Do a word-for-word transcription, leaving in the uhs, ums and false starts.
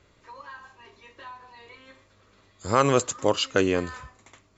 ганвест порш кайен